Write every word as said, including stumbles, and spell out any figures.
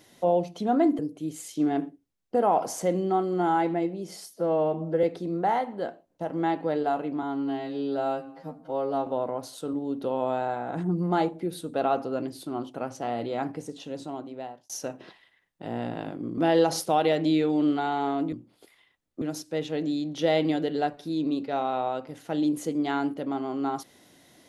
Ultimamente tantissime, però se non hai mai visto Breaking Bad, per me quella rimane il capolavoro assoluto e mai più superato da nessun'altra serie, anche se ce ne sono diverse. Eh, è la storia di una, di una specie di genio della chimica che fa l'insegnante, ma non ha